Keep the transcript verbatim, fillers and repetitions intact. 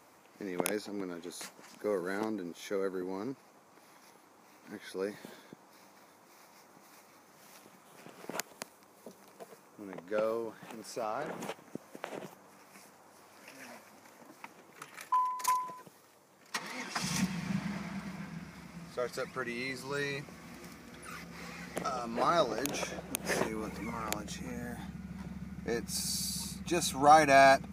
anyways, I'm going to just go around and show everyone. Actually, I'm going to go inside. Starts up pretty easily. Uh, mileage, let's see what the mileage here. It's just right at